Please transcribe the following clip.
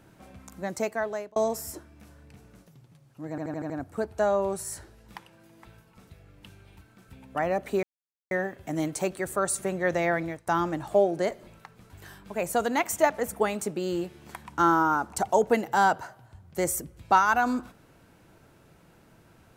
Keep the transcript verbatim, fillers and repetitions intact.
We're going to take our labels. We're going to, we're going to put those right up here, and then take your first finger there and your thumb and hold it. Okay, so the next step is going to be uh, to open up this bottom